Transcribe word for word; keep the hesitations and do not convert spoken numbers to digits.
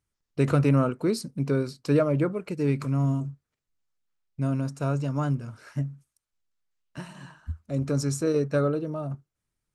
de continuar el quiz. Entonces te llamé yo porque te vi que no, no, no estabas llamando. Entonces te, te hago la llamada.